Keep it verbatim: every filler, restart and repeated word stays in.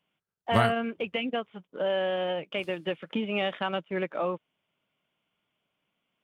Maar... Um, ik denk dat het... Uh, kijk, de, de verkiezingen gaan natuurlijk over